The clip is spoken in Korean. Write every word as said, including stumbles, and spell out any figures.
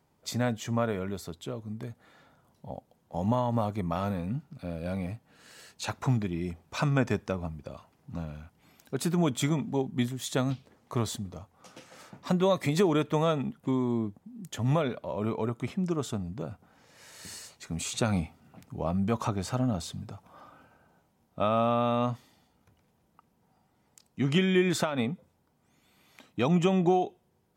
지난 주말에 열렸었죠. 근데 어, 어마어마하게 많은 예, 양의 작품들이 판매됐다고 합니다. 네. 어쨌든 뭐 지금 뭐 미술 시장은 그렇습니다. 한동안 굉장히 오랫동안 그 정말 어려, 어렵고 힘들었었는데 지금 시장이 완벽하게 살아났습니다. 아, 육일일사 님 영종고